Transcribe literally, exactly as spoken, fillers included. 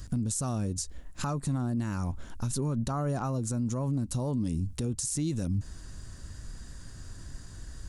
And besides, how can I now, after what Darya Alexandrovna told me, go to see them?